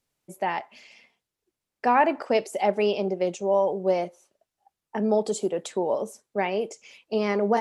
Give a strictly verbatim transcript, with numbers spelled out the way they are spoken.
is that God equips every individual with a multitude of tools, right? And what